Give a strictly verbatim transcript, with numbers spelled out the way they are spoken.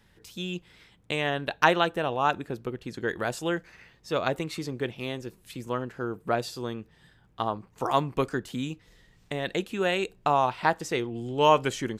T, and I like that a lot because Booker T's a great wrestler. So I think she's in good hands if she's learned her wrestling um, from Booker T. And A Q A, uh, have to say, love the shooting